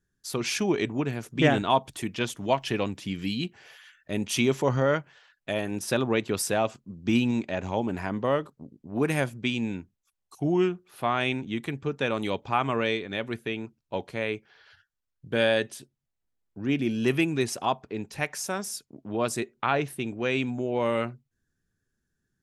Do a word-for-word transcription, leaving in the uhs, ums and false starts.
So sure, it would have been yeah. an op to just watch it on T V and cheer for her and celebrate yourself being at home in Hamburg. Would have been cool, fine. You can put that on your palmarès and everything, okay. But really living this up in Texas was, it, I think, way more